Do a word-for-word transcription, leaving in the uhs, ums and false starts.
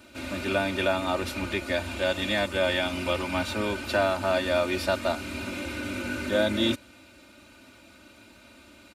menjelang-jelang arus mudik ya. Dan ini ada yang baru masuk, Cahaya Wisata. Dan di